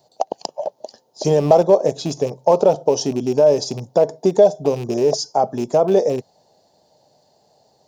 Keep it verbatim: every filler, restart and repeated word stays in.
Sin embargo, existen otras posibilidades sintácticas donde es aplicable el